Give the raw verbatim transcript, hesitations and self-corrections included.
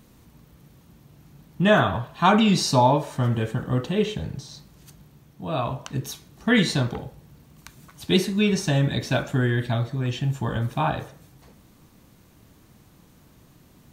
Now, how do you solve from different rotations? Well, it's pretty simple. It's basically the same except for your calculation for M five.